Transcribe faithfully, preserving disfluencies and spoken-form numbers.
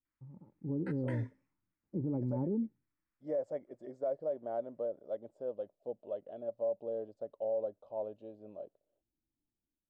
What uh, So is it like it's like Madden? yeah, it's like it's exactly like Madden, but like instead of like football, like N F L players, it's like all like colleges and like